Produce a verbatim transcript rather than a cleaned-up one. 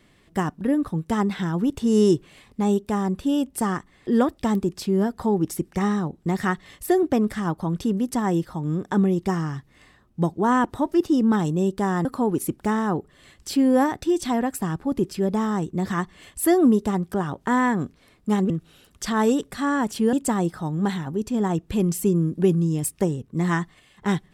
กับเรื่องของการหาวิธีในการที่จะลดการติดเชื้อโควิด สิบเก้า นะคะซึ่งเป็นข่าวของทีมวิจัยของอเมริกาบอกว่าพบวิธีใหม่ในการโควิด สิบเก้า เชื้อที่ใช้รักษาผู้ติดเชื้อได้นะคะซึ่งมีการกล่าวอ้างงานใช้ค่าเชื้อวิจัยของมหาวิทยาลัยเพนซิลเวเนียสเตทนะคะอ่ะ